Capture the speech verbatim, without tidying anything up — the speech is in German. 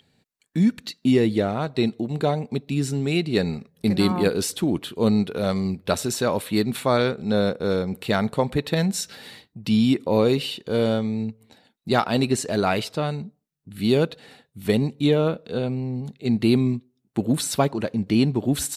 übt ihr ja den Umgang mit diesen Medien, indem genau. ihr es tut. Und ähm, das ist ja auf jeden Fall eine ähm, Kernkompetenz, die euch ähm, ja einiges erleichtern wird, wenn ihr ähm, in dem Berufszweig oder in den Berufszweig